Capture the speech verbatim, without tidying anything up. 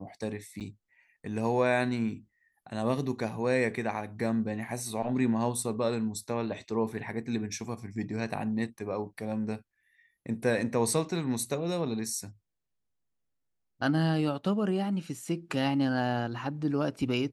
محترف فيه، اللي هو يعني انا واخده كهواية كده على الجنب، يعني حاسس عمري ما هوصل بقى للمستوى الاحترافي، الحاجات اللي بنشوفها في الفيديوهات على النت بقى والكلام ده. انت انت وصلت للمستوى ده ولا لسه؟ انا يعتبر يعني في السكة، يعني انا لحد دلوقتي بقيت